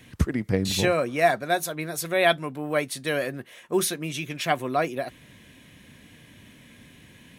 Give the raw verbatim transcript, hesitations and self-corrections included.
pretty painful. Sure, yeah, but that's I mean that's a very admirable way to do it, and also it means you can travel light. You don't